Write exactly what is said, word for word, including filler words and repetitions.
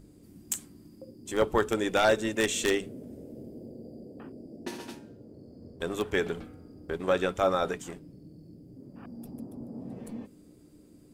Tive a oportunidade e deixei. Menos o Pedro. O Pedro não vai adiantar nada aqui.